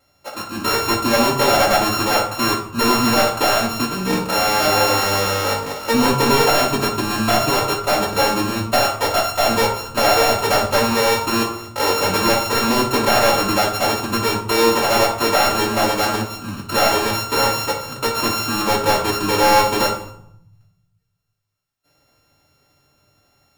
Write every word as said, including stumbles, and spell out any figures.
effettivamente la ragazza delle divertenti è molto divertente perché l'immagine che stanno prendendo in impatto passando dalla ragazza da sei metri come di essere molto brava di lanciare subito il peso, magari a spiegarlo in modo da non creare uno stress eccessivo proprio sulle rotule.